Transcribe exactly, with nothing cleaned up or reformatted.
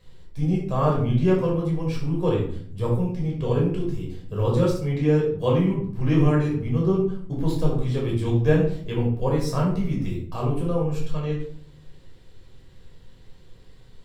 তিনি তাঁর মিডিয়া কর্মজীবন শুরু করেন যখন তিনি টরন্টোতে রজার্স মিডিয়ায় বলিউড বুলেভার্ডের বিনোদন উপস্থাপক হিসাবে যোগ দেন এবং পরে সান টিভিতে আলোচনা অনুষ্ঠানের